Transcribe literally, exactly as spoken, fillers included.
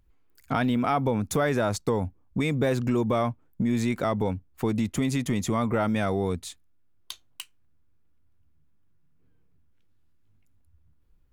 and im album Twice as Tall win Best Global Music Album for di twenty twenty-one Grammy Awards.